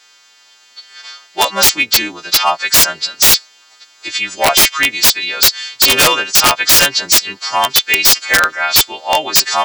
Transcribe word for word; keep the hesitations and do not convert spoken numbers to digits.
What must we do with a topic sentence? If you've watched previous videos, you know that a topic sentence in prompt-based paragraphs will always accompany